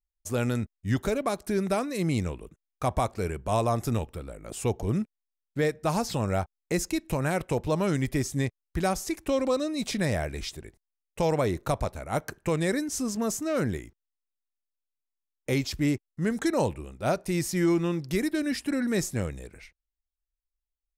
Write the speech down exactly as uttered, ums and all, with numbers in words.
Bazılarının yukarı baktığından emin olun. Kapakları bağlantı noktalarına sokun ve daha sonra eski toner toplama ünitesini plastik torbanın içine yerleştirin. Torbayı kapatarak tonerin sızmasını önleyin. H P mümkün olduğunda T C U'nun geri dönüştürülmesini önerir.